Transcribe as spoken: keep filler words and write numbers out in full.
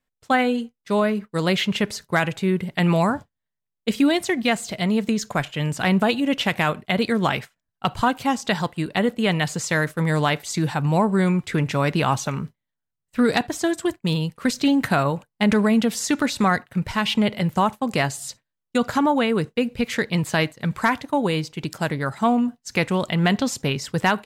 play, joy, relationships, gratitude, and more? If you answered yes to any of these questions, I invite you to check out Edit Your Life, a podcast to help you edit the unnecessary from your life so you have more room to enjoy the awesome. Through episodes with me, Christine Koh, and a range of super smart, compassionate, and thoughtful guests, you'll come away with big picture insights and practical ways to declutter your home, schedule, and mental space without